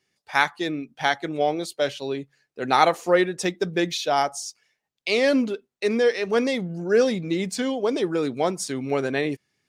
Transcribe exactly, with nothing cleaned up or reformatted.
Pack and, Pack and Wong especially. They're not afraid to take the big shots. And in there, when they really need to, when they really want to, more than anything,